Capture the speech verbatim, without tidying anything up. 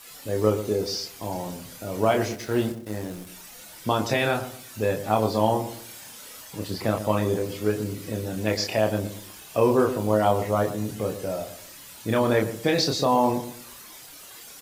They wrote this on a writer's retreat in Montana that I was on, which is kind of funny that it was written in the next cabin over from where I was writing. But, uh, you know, when they finished the song,